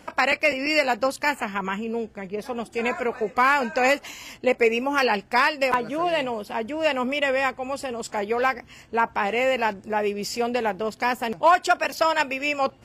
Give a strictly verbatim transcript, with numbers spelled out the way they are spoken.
La pared que divide las dos casas jamás y nunca, y eso nos tiene preocupados. Entonces le pedimos al alcalde, ayúdenos, ayúdenos, mire, vea cómo se nos cayó la, la pared de la, la división de las dos casas. Ocho personas vivimos.